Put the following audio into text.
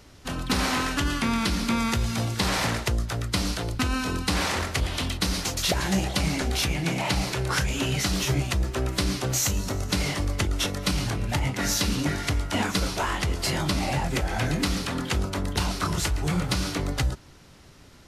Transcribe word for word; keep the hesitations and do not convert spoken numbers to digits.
Johnny and Jenny had a crazy dream. See their picture in a magazine. Everybody tell me, have you heard? How goes the world?